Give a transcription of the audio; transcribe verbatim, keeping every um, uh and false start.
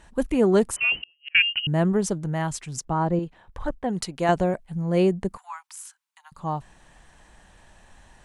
With the elixir, members of the master's body put them together and laid the corpse in a coffin.